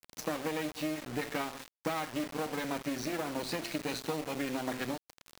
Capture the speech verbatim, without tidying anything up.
ставелејќи дека таа ги проблематизира носечките столбови на Македонија